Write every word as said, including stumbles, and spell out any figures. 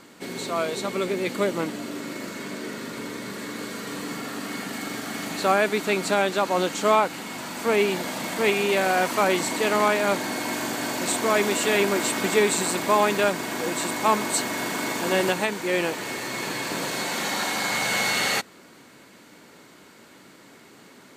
So let's have a look at the equipment. So everything turns up on the truck. Three, three uh, phase generator, the spray machine which produces the binder, which is pumped, and then the hemp unit.